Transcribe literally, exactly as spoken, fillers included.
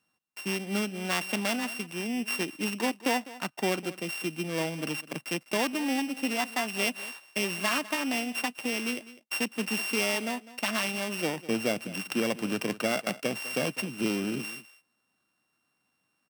que no, na semana seguinte esgotou a cor do tecido em Londres, porque todo mundo queria fazer exatamente aquele tipo de ciano que a rainha usou. Exato, diz que ela podia trocar até sete vezes